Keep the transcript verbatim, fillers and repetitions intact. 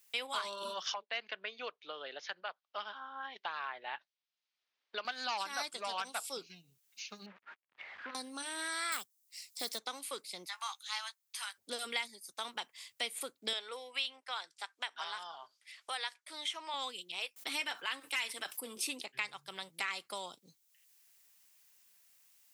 ไม่ไหว เออ เขาเต้นกันไม่หยุดเลย แล้วฉันแบบ เอ๊ย ตายแล้ว แล้วมันร้อใชน่ แบบ แต่เธร้ออนต้องแบบ ฝอื้ึก อฮือ อืม มันมาก เธอจะต้องฝึก ฉันจะบอกให้ว่า เธอ เริ่มแรกเธอจะต้องแบบไปฝึกเดินลู่วิ่งก่อน สักแบบวอันละ า วันละครึ่งชั่วโมง อย่างเงี้ย ให้ ให้แบบร่างกายเธอแบบคุ้นชินกับการออกกำลังกายก่อน